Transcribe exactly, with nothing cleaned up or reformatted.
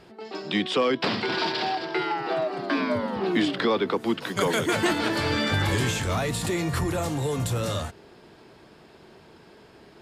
Die Zeit ist gerade kaputt gegangen. Ich reite den Kudamm runter.